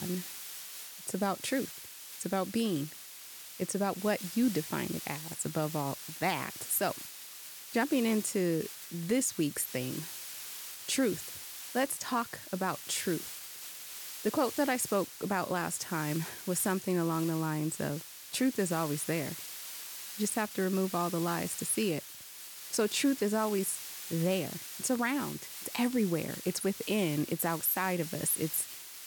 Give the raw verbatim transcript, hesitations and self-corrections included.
It's about truth. It's about being. It's about what you define it as above all that. So, jumping into this week's theme, truth. Let's talk about truth. The quote that I spoke about last time was something along the lines of, truth is always there. You just have to remove all the lies to see it. So truth is always there. It's around. It's everywhere. It's within. It's outside of us. It's